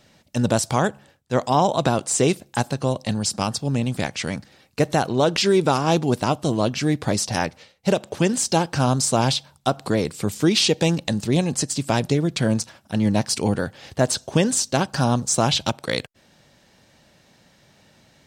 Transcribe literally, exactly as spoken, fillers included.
And the best part? They're all about safe, ethical, and responsible manufacturing. Get that luxury vibe without the luxury price tag. Hit up quince.com slash upgrade for free shipping and three sixty-five day returns on your next order. That's quince.com slash upgrade.